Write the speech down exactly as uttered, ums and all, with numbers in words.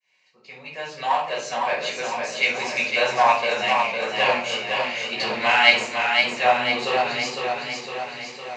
Porque muitas notas são, tipo assim, tinha conhecimento das notas, né, importante e tudo mais, mais, então os outros